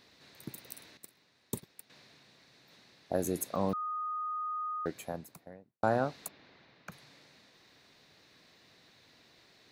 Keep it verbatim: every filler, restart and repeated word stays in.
has its own transparent file.